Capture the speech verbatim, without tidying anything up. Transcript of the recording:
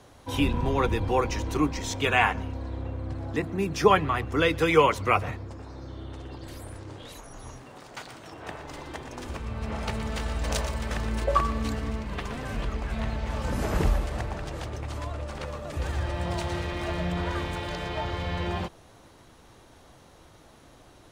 Kill more of the Borgia's truci schierati. Let me join my blade to yours, brother.